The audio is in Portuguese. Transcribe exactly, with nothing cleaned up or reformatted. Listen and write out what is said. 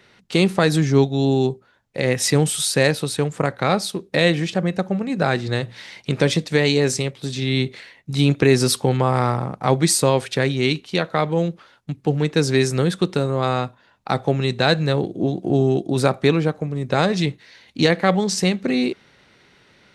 Quem faz o jogo é, ser um sucesso ou ser um fracasso é justamente a comunidade, né? Então a gente vê aí exemplos de, de empresas como a, a Ubisoft, a E A, que acabam, por muitas vezes, não escutando a, a comunidade, né? O, o- os apelos da comunidade e acabam sempre